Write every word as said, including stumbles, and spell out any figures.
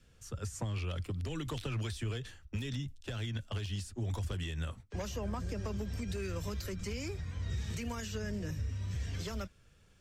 Saint-Jacques. Dans le cortège bressurais, Nelly, Karine, Régis ou encore Fabienne. Moi, je remarque qu'il n'y a pas beaucoup de retraités. Des moins jeunes, il y en a